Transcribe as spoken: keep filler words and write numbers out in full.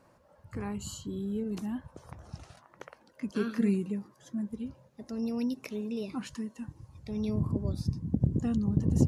Красивый, да? Какие ага. крылья, смотри. Это у него не крылья. А что это? Это у него хвост. Да ну, вот это